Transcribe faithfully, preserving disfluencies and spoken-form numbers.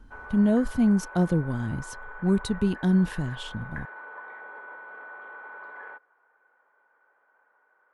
To know things otherwise were to be unfashionable.